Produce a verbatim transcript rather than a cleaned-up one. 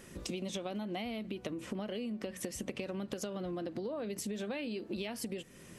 Він живе на небі, там в хмаринках, це все таке романтизовано в мене було, він собі живе, і я собі